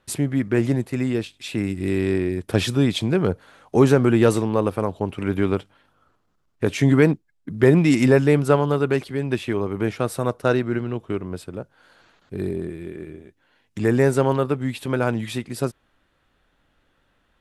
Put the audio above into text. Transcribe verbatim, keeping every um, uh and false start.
ismi bir belge niteliği yaş- şey e, taşıdığı için değil mi? O yüzden böyle yazılımlarla falan kontrol ediyorlar. Ya çünkü ben benim de ilerleyen zamanlarda belki benim de şey olabilir. Ben şu an sanat tarihi bölümünü okuyorum mesela. Ee, ilerleyen zamanlarda büyük ihtimalle hani yüksek lisans